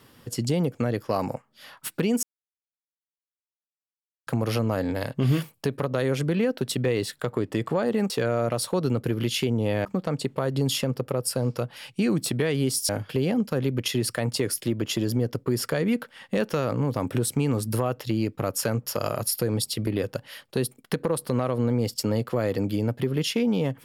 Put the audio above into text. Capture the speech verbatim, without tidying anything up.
денег на рекламу. В принципе, маржинальная. Угу. Ты продаешь билет, у тебя есть какой-то эквайринг, расходы на привлечение, ну, там типа один с чем-то процента, и у тебя есть клиента либо через контекст, либо через метапоисковик, это, ну, там, плюс-минус два-три процента от стоимости билета. То есть ты просто на ровном месте на эквайринге и на привлечении